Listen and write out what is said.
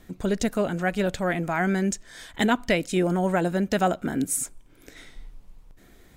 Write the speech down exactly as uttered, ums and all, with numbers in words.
political and regulatory environment, and update you on all relevant developments.